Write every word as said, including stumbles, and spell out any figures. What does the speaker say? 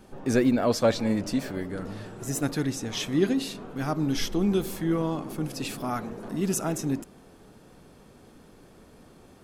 Ist er Ihnen ausreichend in die Tiefe gegangen? Es ist natürlich sehr schwierig. Wir haben eine Stunde für fünfzig Fragen. Jedes einzelne